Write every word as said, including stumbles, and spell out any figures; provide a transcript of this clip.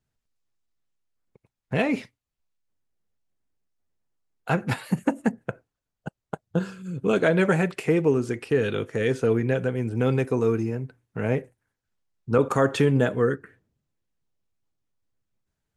Hey, I'm look, I never had cable as a kid, okay? So we know that means no Nickelodeon, right? No Cartoon Network.